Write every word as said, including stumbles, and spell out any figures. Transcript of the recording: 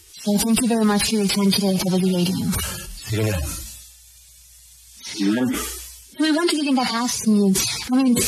And thank you very much for your time today, W A D. See you again. See you again. We want to get in the house and, I mean,